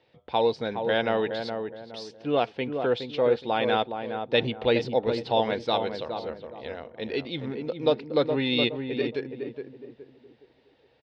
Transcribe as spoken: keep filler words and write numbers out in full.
Paulsen and Werner, which is still, I think, first choice lineup. Then he plays Augustin and Sabitzer, you know, and it even not not really.